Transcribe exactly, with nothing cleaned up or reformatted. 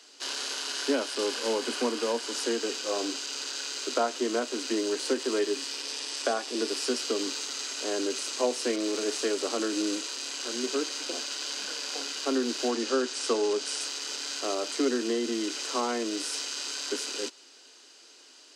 Yeah, so, oh, I just wanted to also say that um, the back E M F is being recirculated back into the system, and it's pulsing, what did I say, it was one hundred and, how many hertz is that? one hundred forty hertz, so it's uh, two hundred eighty times this, it,